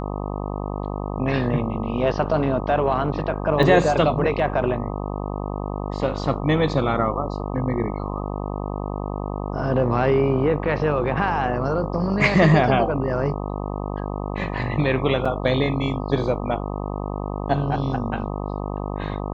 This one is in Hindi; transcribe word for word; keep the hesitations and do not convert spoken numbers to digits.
नहीं नहीं नहीं नहीं, ऐसा तो नहीं होता यार, वाहन से टक्कर हो अच्छा, गई यार, सप, कपड़े क्या कर लेंगे। स, सपने में चला रहा होगा, सपने में गिर गया होगा। अरे भाई ये कैसे हो गया, हाँ, मतलब तुमने ऐसे कैसे पकड़ लिया भाई। मेरे को लगा पहले नींद फिर सपना। हम्म